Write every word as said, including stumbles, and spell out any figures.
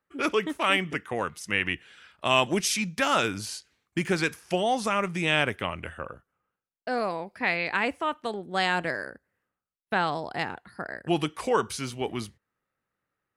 like find the corpse maybe, uh, which she does because it falls out of the attic onto her. Oh, okay. I thought the ladder fell at her. Well, the corpse is what was